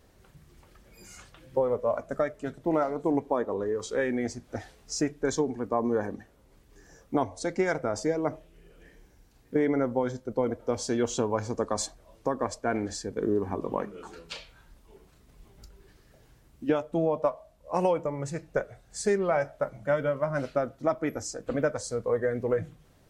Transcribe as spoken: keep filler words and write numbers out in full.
Toivotaan, että kaikki, jotka tulee, on jo tullut paikalle. Jos ei, niin sitten, sitten sumplitaan myöhemmin. No, se kiertää siellä. Viimeinen voi sitten toimittaa sen jossain vaiheessa takaisin takas tänne sieltä ylhäältä vaikka. Ja tuota, aloitamme sitten sillä, että käydään vähän tätä läpi tässä, että mitä tässä nyt oikein tuli